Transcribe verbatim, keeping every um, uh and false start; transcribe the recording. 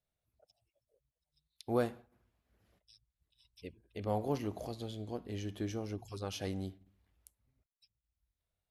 Ouais. Et, et ben en gros, je le croise dans une grotte et je te jure, je croise un shiny.